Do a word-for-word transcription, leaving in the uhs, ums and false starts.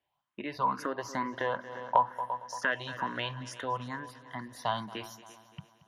It is also the center of study for many historians and scientists.